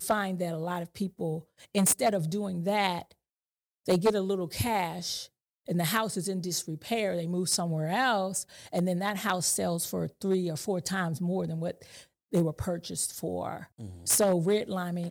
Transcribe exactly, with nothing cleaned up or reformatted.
find that a lot of people, instead of doing that, they get a little cash and the house is in disrepair. They move somewhere else, and then that house sells for three or four times more than what they were purchased for. Mm-hmm. So redlining,